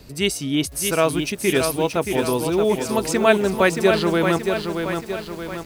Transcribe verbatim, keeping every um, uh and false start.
Здесь есть Здесь сразу четыре слота под ОЗУ с максимальным поддерживаемым